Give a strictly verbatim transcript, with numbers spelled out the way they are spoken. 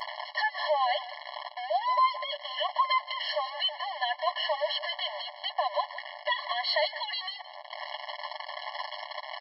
সমৃদ্ধ নাটক সংস্কৃতির বৃদ্ধি পাবো তা আশাই করিনি।